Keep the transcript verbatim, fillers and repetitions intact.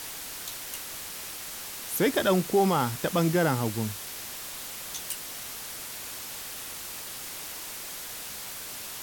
sai ka ɗan koma ta ɓangaren hagun.